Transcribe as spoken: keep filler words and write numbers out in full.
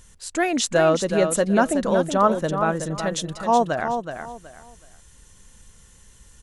Strange, though, that he had said nothing to old Jonathan about his intention to call there.